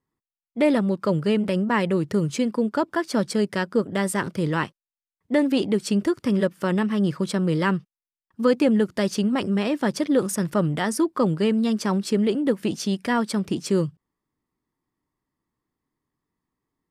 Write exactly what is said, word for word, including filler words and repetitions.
Đây là một cổng game đánh bài đổi thưởng chuyên cung cấp các trò chơi cá cược đa dạng thể loại. Đơn vị được chính thức thành lập vào năm hai nghìn không trăm mười lăm. Với tiềm lực tài chính mạnh mẽ và chất lượng sản phẩm đã giúp cổng game nhanh chóng chiếm lĩnh được vị trí cao trong thị trường.